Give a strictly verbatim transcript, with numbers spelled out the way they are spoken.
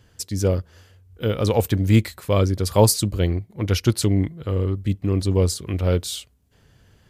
dieser, äh, also auf dem Weg quasi, das rauszubringen, Unterstützung äh, bieten und sowas und halt